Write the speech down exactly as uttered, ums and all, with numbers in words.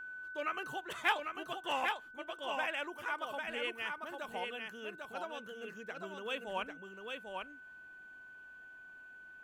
ตัวนั้นมันครบแล้วนั้นมันประกอบมันประกอบได้แล้วลูกค้ามาคอมเพลนไงมันจะขอเงินคืนมันจะขอเงินคืนจากมึงนะเว้ยฝนจากมึงนะเว้ยฝน